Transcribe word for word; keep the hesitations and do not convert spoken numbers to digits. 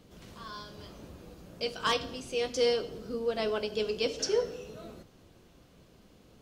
Um, if I could be Santa, who would I want to give a gift to?